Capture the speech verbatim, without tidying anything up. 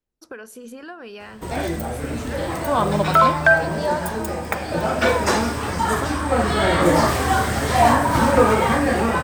pero sí, sí lo veía. 어, 안 먹어봤네?